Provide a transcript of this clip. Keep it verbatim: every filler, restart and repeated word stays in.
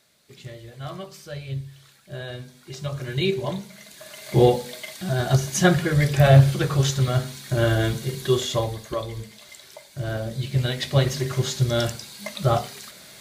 Which edge. Now I'm not saying uh, it's not going to need one, but uh, as a temporary repair for the customer, um, it does solve the problem. Uh, you can then explain to the customer that